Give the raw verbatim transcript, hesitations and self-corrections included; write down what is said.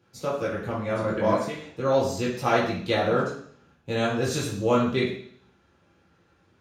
stuff that are coming out of the box. They're all zip tied together. You know, it's just one big